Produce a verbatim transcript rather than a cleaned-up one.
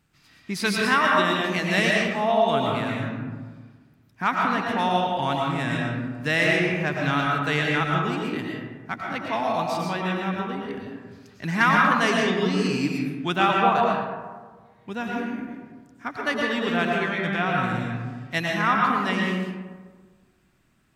He says, how then can they call on him? How can they call on him they have not, that they have not believed in him? How can they call on somebody they have not believed in? And how can they believe without what? Without hearing. How can they believe without hearing about him? And how can they